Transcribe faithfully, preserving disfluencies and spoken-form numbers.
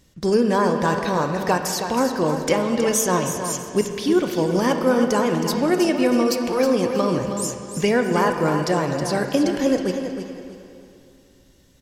Blue Nile dot com have got sparkle down to a science with beautiful lab-grown diamonds worthy of your most brilliant moments. Their lab-grown diamonds are independently